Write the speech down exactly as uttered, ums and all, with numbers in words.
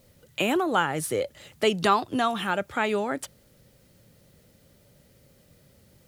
analyze it. They don't know how to prioritize.